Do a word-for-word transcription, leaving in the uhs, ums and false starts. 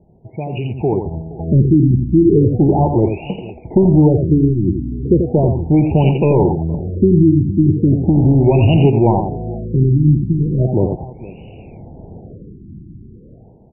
Charging port, including C A two outlets, two U S B Es, QuickStart three point oh, two U S B C T V one hundred watt, and a U S B outlet.